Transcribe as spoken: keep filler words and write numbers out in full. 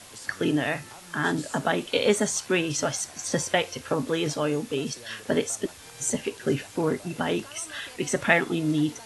cleaner and a bike. It is a spray, so I suspect it probably is oil based, but it's specifically for e-bikes because apparently you need